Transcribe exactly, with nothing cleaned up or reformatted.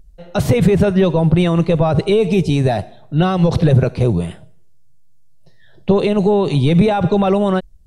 अस्सी फीसद जो कंपनियां उनके पास एक ही चीज़ है, नाम मुख्तलिफ रखे हुए हैं। तो इनको ये भी आपको मालूम होना